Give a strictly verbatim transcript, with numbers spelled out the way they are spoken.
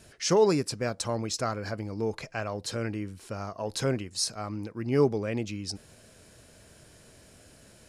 Surely it's about time we started having a look at alternative uh, alternatives, um, renewable energies.